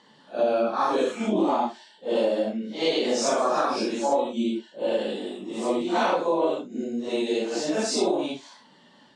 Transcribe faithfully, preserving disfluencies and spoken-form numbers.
eh, apertura eh, e salvataggio dei fogli, eh, dei fogli di calcolo, delle presentazioni,